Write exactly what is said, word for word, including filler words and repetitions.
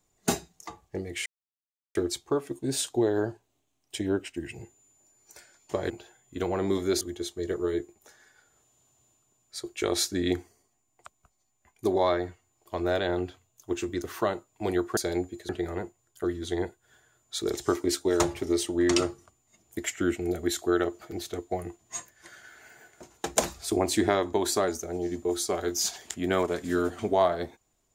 and make sure it's perfectly square to your extrusion. But you don't want to move this, we just made it right. So just the, the Y on that end, which would be the front when you're printing because you're printing on it, or using it, so that it's perfectly square to this rear extrusion that we squared up in step one. So once you have both sides done, you do both sides, you know that your Y